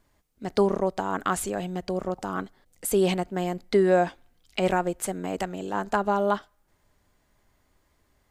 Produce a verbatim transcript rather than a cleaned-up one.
me turrutaan asioihin, me turrutaan siihen, että meidän työ ei ravitse meitä millään tavalla.